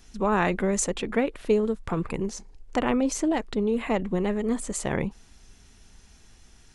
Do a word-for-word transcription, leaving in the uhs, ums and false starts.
This is why I grow such a great field of pumpkins, that I may select a new head whenever necessary.